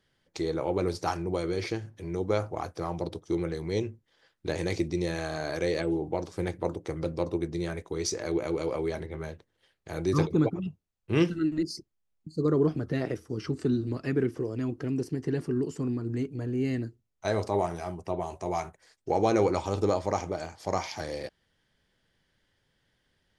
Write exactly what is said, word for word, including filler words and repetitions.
العقبه اللي نزلت على النوبه يا باشا، النوبه، وقعدت معاهم برضو يوم ولا يومين. لا هناك الدنيا رايقه قوي، وبرضه في هناك برضه الكامبات برضه الدنيا يعني كويسه قوي قوي قوي قوي يعني كمان. يعني دي رحت تجربه. متاحف. امم انا نفسي نفسي اجرب اروح متاحف واشوف المقابر الفرعونيه والكلام ده، سمعت لها في الاقصر ملي- مليانه. ايوه طبعا يا عم، طبعا طبعا. وعقبال لو لو حضرت بقى فرح بقى فرح